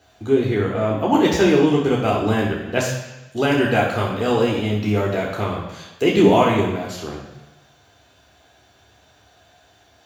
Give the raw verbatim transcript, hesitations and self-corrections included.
Good here. Um, I want to tell you a little bit about Lander. That's lander dot com, L A N D R dot com. They do audio mastering.